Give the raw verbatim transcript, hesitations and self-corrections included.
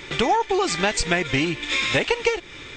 Adorable as Mets may be, they can get